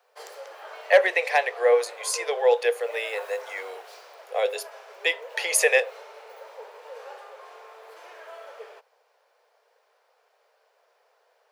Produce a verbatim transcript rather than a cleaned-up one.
everything kind of grows, and you see the world differently, and then you are this big piece in it.